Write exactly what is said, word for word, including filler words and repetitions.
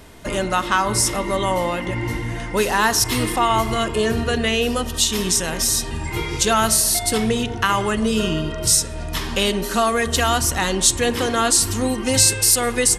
In the house of the Lord, we ask you, Father, in the name of Jesus, just to meet our needs. Encourage us and strengthen us through this service